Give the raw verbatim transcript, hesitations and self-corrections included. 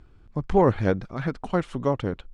My poor head, I had quite forgot it.